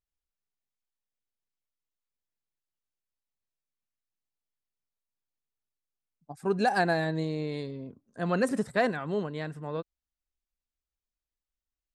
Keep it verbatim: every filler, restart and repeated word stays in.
المفروض لا، انا يعني، اما الناس بتتخانق عموما يعني في الموضوع ده.